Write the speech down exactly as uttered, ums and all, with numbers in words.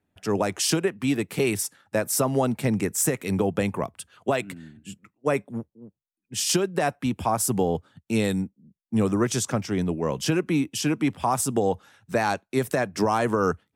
Like, should it be the case that someone can get sick and go bankrupt? Like, mm. like, should that be possible in, you know, the richest country in the world? Should it be, should it be possible that if that driver